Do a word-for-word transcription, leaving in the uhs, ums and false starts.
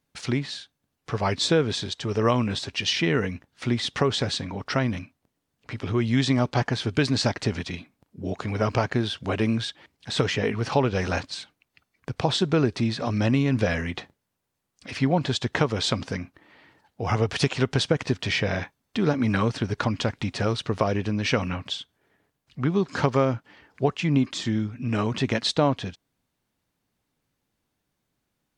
fleece, provide services to other owners such as shearing, fleece processing or training. People who are using alpacas for business activity, walking with alpacas, weddings, associated with holiday lets. The possibilities are many and varied. If you want us to cover something, or have a particular perspective to share, do let me know through the contact details provided in the show notes. We will cover what you need to know to get started.